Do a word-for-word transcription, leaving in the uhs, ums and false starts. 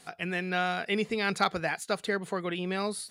Uh, and then uh, anything on top of that stuff, Tara, before I go to emails?